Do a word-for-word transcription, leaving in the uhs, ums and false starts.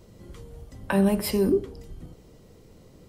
I like to